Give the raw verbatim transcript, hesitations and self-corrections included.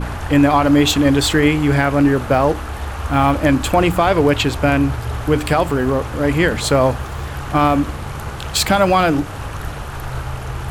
in the automation industry you have under your belt, um, and twenty-five of which has been with Calvary right here. So um, just kind of want to